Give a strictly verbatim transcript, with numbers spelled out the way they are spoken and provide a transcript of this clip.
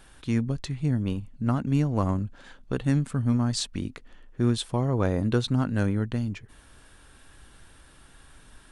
you but to hear me, not me alone, but him for whom I speak, who is far away and does not know your danger.